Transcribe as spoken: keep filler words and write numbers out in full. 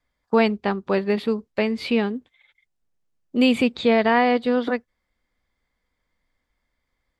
cuentan pues de su pensión, ni siquiera ellos